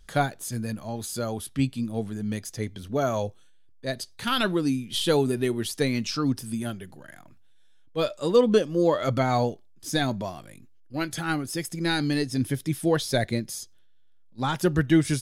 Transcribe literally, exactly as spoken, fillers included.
cuts and then also speaking over the mixtape as well, that kind of really showed that they were staying true to the underground. But a little bit more about Sound Bombing. Runtime of sixty-nine minutes and fifty-four seconds. Lots of producers